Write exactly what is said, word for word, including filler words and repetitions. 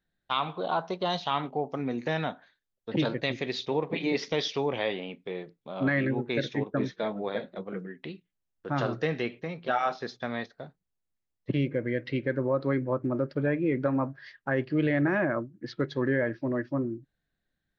शाम को आते क्या है, शाम को अपन मिलते हैं ना, तो ठीक है चलते हैं ठीक। फिर स्टोर पे। ये इसका स्टोर है यहीं पे, नहीं नहीं, वीवो वो के फिर स्टोर पे एकदम। इसका वो है अवेलेबिलिटी। तो हाँ हाँ। चलते हैं, देखते हैं क्या सिस्टम है इसका। ठीक है भैया ठीक है, तो बहुत वही बहुत मदद हो जाएगी एकदम। अब आई क्यू लेना है, अब इसको छोड़िए आईफोन वाईफोन।